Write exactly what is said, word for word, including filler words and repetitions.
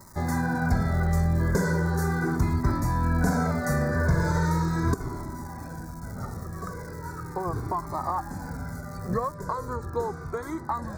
Oh, fuck that up. Just underscore Billy underscore